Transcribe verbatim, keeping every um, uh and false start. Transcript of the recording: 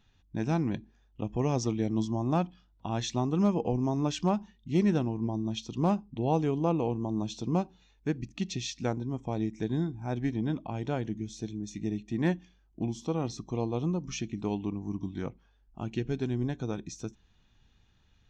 Neden mi? Raporu hazırlayan uzmanlar ağaçlandırma ve ormanlaşma, yeniden ormanlaştırma, doğal yollarla ormanlaştırma ve bitki çeşitlendirme faaliyetlerinin her birinin ayrı ayrı gösterilmesi gerektiğini, uluslararası kuralların da bu şekilde olduğunu vurguluyor. A K P dönemine kadar istatistik